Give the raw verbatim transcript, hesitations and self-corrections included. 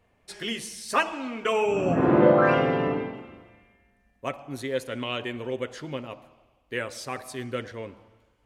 Glissando! Warten Sie erst einmal den Robert Schumann ab. Der sagt's Ihnen dann schon.